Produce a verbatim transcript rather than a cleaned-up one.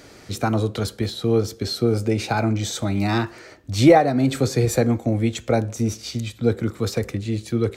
acreditar nas outras pessoas, as pessoas deixaram de sonhar. Diariamente você recebe um convite para desistir de tudo aquilo que você acredita, de tudo aquilo